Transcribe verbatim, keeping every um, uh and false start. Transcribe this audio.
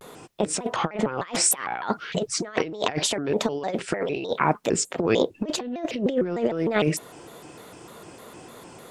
It's like part of my lifestyle. It's not any extra mental load for me at this point, which I know can be really, really nice.